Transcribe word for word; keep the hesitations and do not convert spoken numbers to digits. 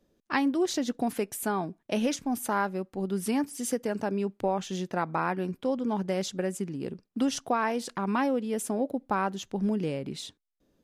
A indústria de confecção é responsável por duzentos e setenta mil postos de trabalho em todo o Nordeste brasileiro, dos quais a maioria são ocupados por mulheres.